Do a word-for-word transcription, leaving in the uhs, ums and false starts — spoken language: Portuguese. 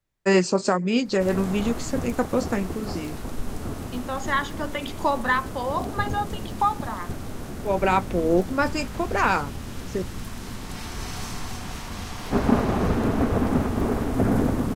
É, social media é no vídeo que você tem que apostar, inclusive. Então você acha que eu tenho que cobrar pouco, mas eu tenho que cobrar. Cobrar pouco, mas tem que cobrar. Você